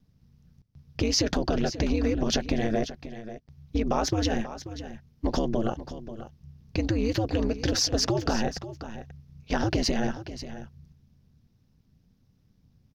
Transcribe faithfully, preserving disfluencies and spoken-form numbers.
Case से ठोकर लगते ही वे भौचक्के रह गए। ये बास बाजा है, मुखौफ बोला, किंतु ये तो अपने मित्र स्पेस्कोव का है, यहाँ कैसे आया?